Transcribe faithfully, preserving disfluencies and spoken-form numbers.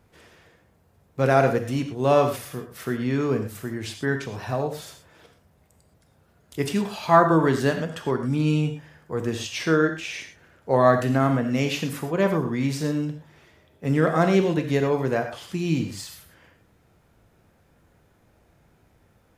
but out of a deep love for, for you and for your spiritual health, if you harbor resentment toward me or this church or our denomination for whatever reason, and you're unable to get over that, please